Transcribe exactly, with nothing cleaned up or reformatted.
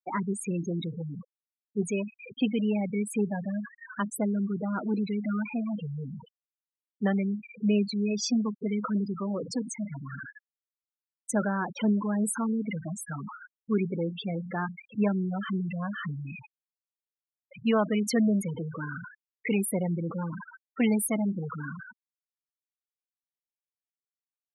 아비스의 종족은 이제 지그리의 아들 세바가 압살롬보다 우리를 더 해하겠니? 너는 내 주의 신복들을 거느리고 쫓아가라. 저가 견고한 성에 들어가서 우리들을 피할까 염려하노라 하네. 요압을 쫓는 자들과 그렛 사람들과 블렛 사람들과